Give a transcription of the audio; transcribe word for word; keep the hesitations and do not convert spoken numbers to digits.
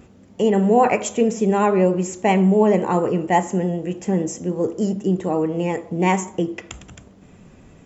In a more extreme scenario, we spend more than our investment returns, we will eat into our nest egg.